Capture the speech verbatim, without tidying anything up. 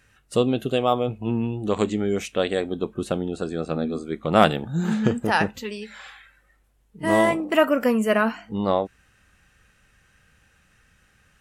Co my tutaj mamy? Hmm, dochodzimy już tak jakby do plusa minusa związanego z wykonaniem. Mm, tak, czyli no, e, brak organizera. No.